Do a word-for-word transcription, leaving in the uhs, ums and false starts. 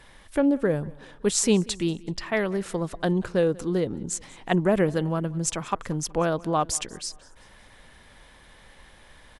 From the room, which seemed to be entirely full of unclothed limbs, and redder than one of Mister Hopkins's boiled lobsters,